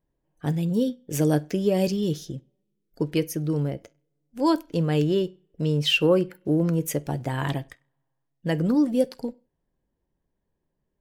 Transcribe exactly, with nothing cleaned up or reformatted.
а на ней золотые орехи. Купец и думает: вот и моей меньшой умнице подарок. Нагнул ветку,